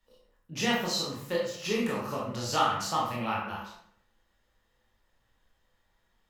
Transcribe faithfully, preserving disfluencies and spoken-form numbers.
Jefferson Fitzjiggle couldn't design something like that.